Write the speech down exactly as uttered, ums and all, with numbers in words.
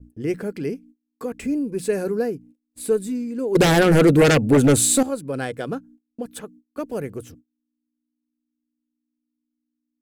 लेखकले कठिन विषयहरूलाई सजिलो उदाहरणहरूद्वारा बुझ्न सहज बनाएकामा म छक्क परेको छु।